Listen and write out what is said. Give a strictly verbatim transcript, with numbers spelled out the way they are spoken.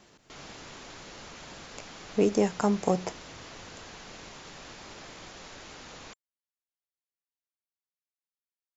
видео компот